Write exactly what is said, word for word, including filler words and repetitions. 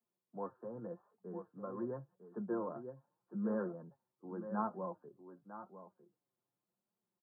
More famous is More famous Maria is Sibylla, Maria Marian, who was Marian, not wealthy. Who was not wealthy.